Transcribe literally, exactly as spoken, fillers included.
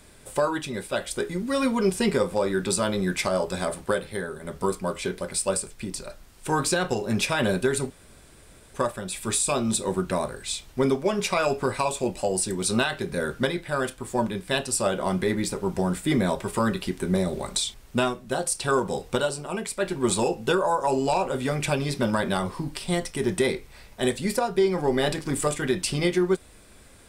far-reaching effects that you really wouldn't think of while you're designing your child to have red hair and a birthmark shaped like a slice of pizza. For example, in China, there's a preference for sons over daughters. When the one child per household policy was enacted there, many parents performed infanticide on babies that were born female, preferring to keep the male ones. Now, that's terrible, but as an unexpected result, there are a lot of young Chinese men right now who can't get a date. And if you thought being a romantically frustrated teenager was